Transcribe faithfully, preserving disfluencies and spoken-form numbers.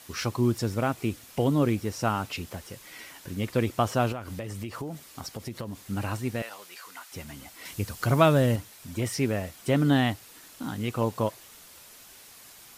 už šokujúce zvraty, ponoríte sa a čítate. Pri niektorých pasážach bez dychu a s pocitom mrazivého dychu na temene. Je to krvavé, desivé, temné a niekoľko